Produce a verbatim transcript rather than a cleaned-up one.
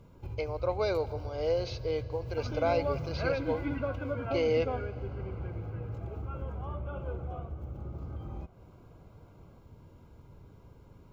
en otro juego como es eh, Counter Strike o este C S G O, que